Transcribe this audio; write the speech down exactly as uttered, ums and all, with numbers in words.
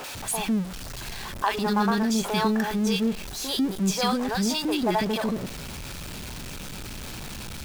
ません。ありのままの自然を感じ、非日常を楽しんでいただけを。